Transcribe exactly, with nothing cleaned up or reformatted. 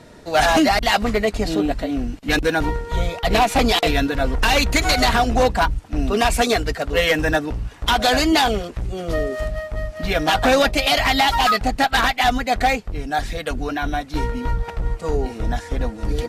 da Allah abin da nake so da kai yanzu na zo na sanya yanzu na zo ai tunda na hango ka to na san yanzu ka zo eh yanzu na zo a garin nan jiya ma akwai wata yar alaka da ta taba hada mu da kai eh na sai da gona ma jiya biyu to eh na sai da gona